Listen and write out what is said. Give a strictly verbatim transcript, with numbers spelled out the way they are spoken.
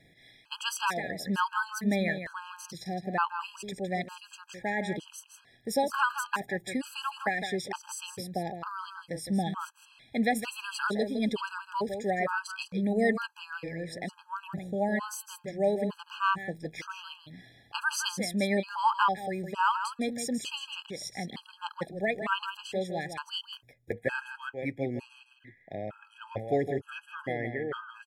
Hours, Melbourne's mayor plans to talk about ways to prevent future tragedies. This all comes after two fatal crashes at the same spot this month. Investigators are looking into whether both drivers ignored barriers and warning horns that drove into the path of the train. Ever since, Mayor Paul Alfrey vowed to make some changes and met with Brightline officials last week. But that's what people need. Uh, a fourth or fifth reminder